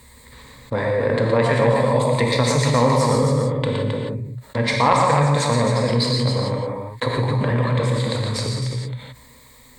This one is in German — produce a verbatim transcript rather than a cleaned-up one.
Weil da war ich halt auch, auch auf den Klassenclowns, ne? Und dann, dann, dann hat Spaß gehabt, das war ja auch sehr lustig, aber ich glaube, wir guten Eindruck hat das nicht hinterlassen.